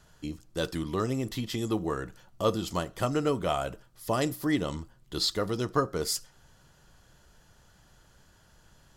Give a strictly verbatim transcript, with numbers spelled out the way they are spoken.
that through learning and teaching of the Word, others might come to know God, find freedom, discover their purpose,